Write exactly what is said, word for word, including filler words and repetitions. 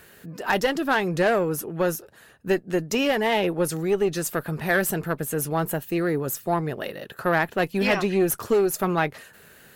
identifying does was that the D N A was really just for comparison purposes once a theory was formulated, correct? Like you yeah. had to use clues from like